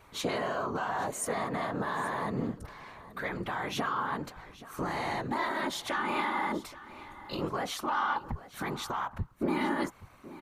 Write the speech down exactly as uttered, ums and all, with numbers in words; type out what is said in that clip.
Chilla Cinnamon, Grim D'Argent, Flemish Giant, English Slop, French Slop, News,